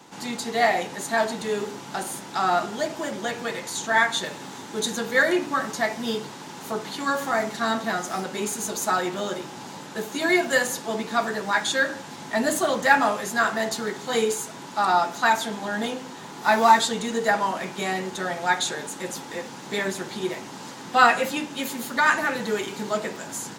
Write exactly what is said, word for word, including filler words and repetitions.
do today is how to do a, a liquid-liquid extraction, which is a very important technique for purifying compounds on the basis of solubility. The theory of this will be covered in lecture, and this little demo is not meant to replace uh, classroom learning. I will actually do the demo again during lecture. It's, it's, it bears repeating. But if, you, if you've forgotten how to do it, you can look at this.